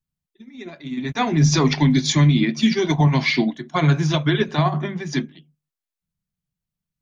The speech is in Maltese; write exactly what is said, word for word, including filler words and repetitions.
Il-mira hi li dawn iż-żewġ kundizzjonijiet jiġu rikonoxxuti bħala diżabilità inviżibbli.